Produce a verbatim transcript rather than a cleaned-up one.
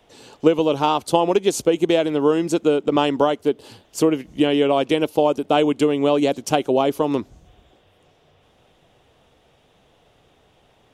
level at half-time. What did you speak about in the rooms at the, the main break that sort of, you know, you had identified that they were doing well, you had to take away from them?